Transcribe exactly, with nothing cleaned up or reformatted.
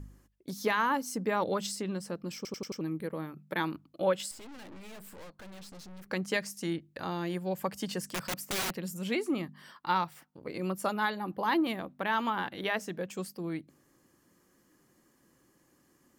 Я себя очень сильно соотношу с шутным героем. Прям очень сильно. Не в, конечно же, не в контексте а, его фактических обстоятельств в жизни, а в эмоциональном плане прямо я себя чувствую